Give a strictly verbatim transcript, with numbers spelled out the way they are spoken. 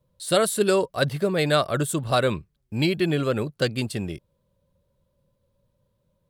సరస్సులో అధికమైన అడుసు భారం నీటి నిల్వను తగ్గించింది.